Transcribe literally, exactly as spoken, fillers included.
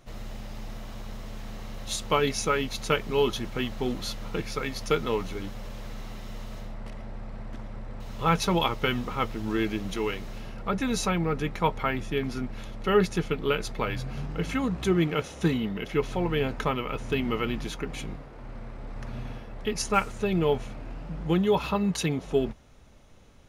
Space age technology, people. Space age technology. I tell you what I've been have been really enjoying. I did the same when I did Carpathians and various different Let's Plays. If you're doing a theme, if you're following a kind of a theme of any description, it's that thing of when you're hunting for